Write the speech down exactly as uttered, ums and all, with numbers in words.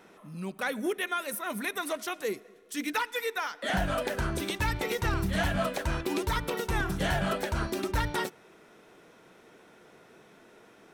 Nous kay ou démarrer sans vle dans autre chanter. Tikita tikita. Tikita tikita. Kuluta kuluta.